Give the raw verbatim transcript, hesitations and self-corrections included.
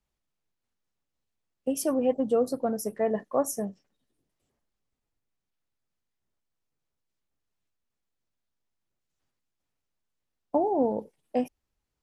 Ese objeto yo uso cuando se caen las cosas. Oh,